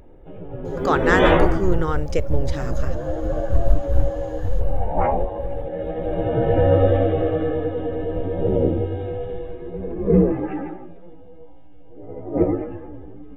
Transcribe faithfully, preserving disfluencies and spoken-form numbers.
ก่อนหน้านั้นก็คือนอนเจ็ดโมงเช้าค่ะ